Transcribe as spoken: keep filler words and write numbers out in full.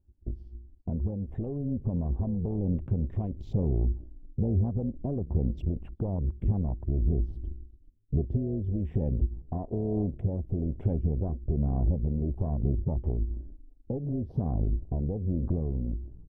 And when flowing from a humble and contrite soul, they have an eloquence which God cannot resist. The tears we shed are all carefully treasured up in our Heavenly Father's bottle. Every sigh and every groan